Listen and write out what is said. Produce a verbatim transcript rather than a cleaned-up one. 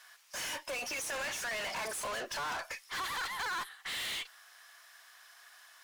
Thank you so much for an excellent talk.